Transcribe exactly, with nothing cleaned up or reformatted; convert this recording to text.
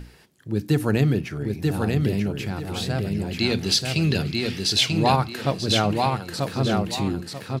with different imagery, with different imagery. Daniel chapter seven, the idea of this kingdom, idea of this, this rock cut without rock cut without to